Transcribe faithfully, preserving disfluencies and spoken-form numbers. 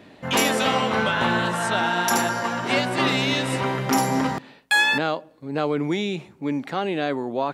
Now, now when we, when Connie and I were walking